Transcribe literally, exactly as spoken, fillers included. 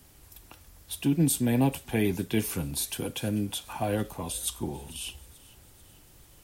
Students may not pay the difference to attend higher cost schools.